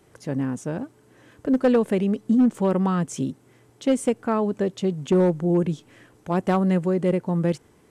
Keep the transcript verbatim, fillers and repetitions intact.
acționează, pentru că le oferim informații. Ce se caută, ce joburi, poate au nevoie de reconversiune.